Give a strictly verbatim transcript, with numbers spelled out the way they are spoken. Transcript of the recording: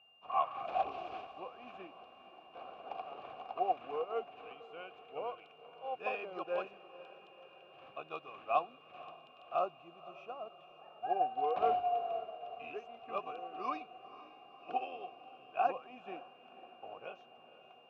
What is it? More work, research, what? Oh, there you go. Another round? I'll give it a shot. More work? Is trouble brewing? Oh, that what is it? Orders?